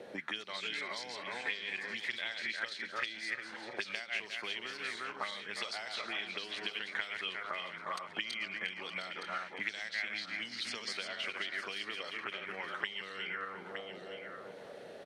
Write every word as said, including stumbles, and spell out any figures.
be good on its own, and you can actually start to taste the natural flavors. Um, and so actually in those different kinds of um, beans and whatnot, you can actually lose some of the actual great flavor by putting more creamer and